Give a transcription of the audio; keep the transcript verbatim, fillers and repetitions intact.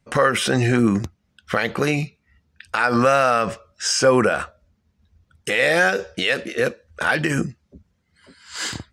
person who, frankly, I love soda. Yeah, yep, yep, I do.